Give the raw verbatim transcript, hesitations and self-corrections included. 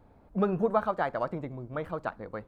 มึงพูดว่าเข้าใจแต่ว่าจริงๆมึงไม่เข้าใจเลยเว้ย